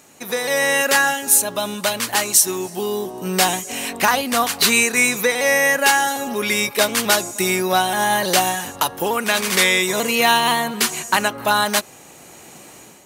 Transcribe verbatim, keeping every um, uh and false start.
Rivera sa Bamban ay subok na. Kay Nok G. Rivera muli kang magtiwala. Apo ng mayor yan, anak pa ng